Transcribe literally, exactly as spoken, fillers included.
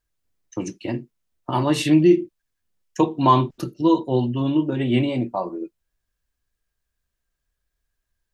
çocukken. Ama şimdi çok mantıklı olduğunu böyle yeni yeni kavruyorum.